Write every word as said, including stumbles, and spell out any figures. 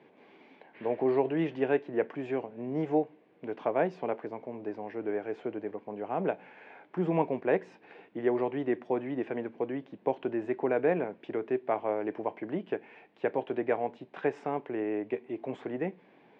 Donc aujourd'hui, je dirais qu'il y a plusieurs niveaux de travail sur la prise en compte des enjeux de R S E, de développement durable, plus ou moins complexes. Il y a aujourd'hui des produits, des familles de produits qui portent des écolabels pilotés par les pouvoirs publics, qui apportent des garanties très simples et, et consolidées